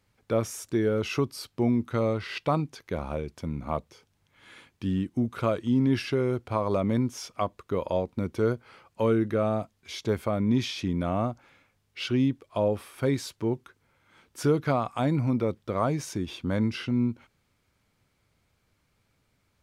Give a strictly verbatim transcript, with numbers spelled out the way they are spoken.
dass der Schutzbunker standgehalten hat. Die ukrainische Parlamentsabgeordnete Olga Stefanyshina schrieb auf Facebook, circa hundertdreißig Menschen